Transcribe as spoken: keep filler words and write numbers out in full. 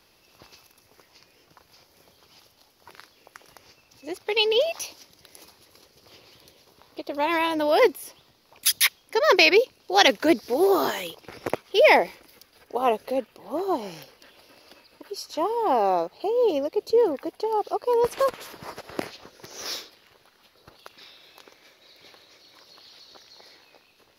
Is this pretty neat? Get to run around in the woods. Come on, baby. What a good boy. Here. What a good boy. Nice job. Hey, look at you. Good job. Okay, let's go.